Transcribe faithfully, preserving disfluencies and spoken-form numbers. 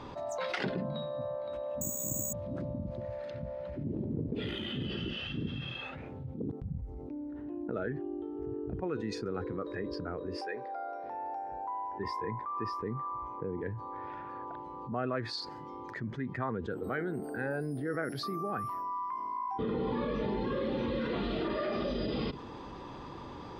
Hello. Apologies for the lack of updates about this thing. This thing. This thing. There we go. My life's complete carnage at the moment, and you're about to see why.